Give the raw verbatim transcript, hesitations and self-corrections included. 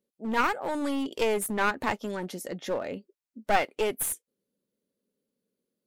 not only is not packing lunches a joy, but it's